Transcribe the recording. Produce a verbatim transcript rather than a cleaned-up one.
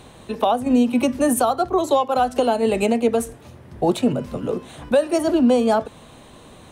अल्फाज ही नहीं, क्योंकि इतने ज़्यादा प्रो स्वैपर आजकल आने लगे ना कि बस पूछिए मत तुम लोग। वेल गाइस, अभी मैं यहाँ